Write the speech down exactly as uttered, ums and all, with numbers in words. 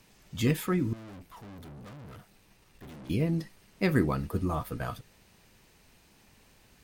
Jeffrey really pulled a Rona, but in the end, everyone could laugh about it.